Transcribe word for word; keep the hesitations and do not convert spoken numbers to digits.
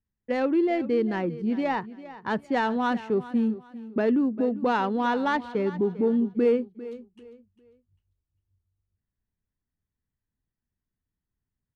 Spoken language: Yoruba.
Ààrẹ orílẹ̀-èdè Nàìjíríà àti àwọn aṣòfin pẹ̀lú gbogbo àwọn aláṣẹ gbogbo ń gbé.